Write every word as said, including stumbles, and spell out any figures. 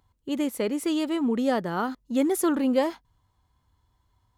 இதை சரி செய்யவே முடியாதா? என்ன சொல்றீங்க?